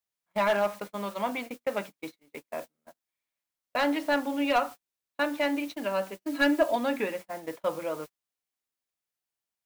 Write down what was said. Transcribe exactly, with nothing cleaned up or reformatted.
Her hafta sonu o zaman birlikte vakit geçirecekler bunlar. Bence sen bunu yap. Hem kendi için rahat etsin hem de ona göre sen de tavır alırsın.